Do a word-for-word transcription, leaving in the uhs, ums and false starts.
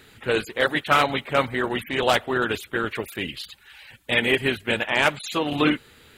because every time we come here, we feel like we're at a spiritual feast. And it has been absolute